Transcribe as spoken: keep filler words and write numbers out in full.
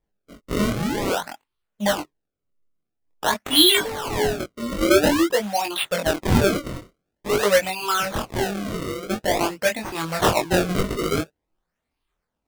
No. Aquí como en espectáculo se ven más con pequeñas